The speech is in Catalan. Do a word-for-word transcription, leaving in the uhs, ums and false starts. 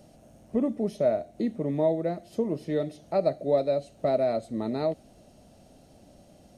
Proposar i promoure solucions adequades per a esmenar